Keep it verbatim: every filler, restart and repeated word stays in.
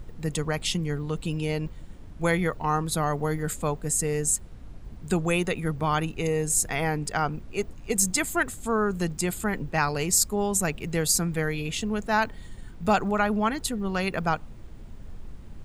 the direction you're looking in, where your arms are, where your focus is, the way that your body is. And um, it it's different for the different ballet schools. Like there's some variation with that. But what I wanted to relate about